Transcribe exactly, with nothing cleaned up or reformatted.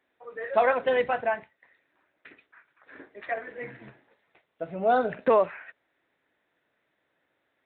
Cabra, você veio pra trás. Eu quero ver aqui. Tá filmando? Tô.